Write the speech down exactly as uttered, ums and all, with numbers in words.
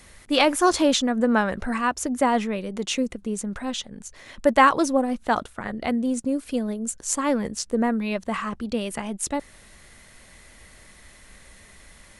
The exaltation of the moment perhaps exaggerated the truth of these impressions, but that was what I felt, friend, and these new feelings silenced the memory of the happy days I had spent.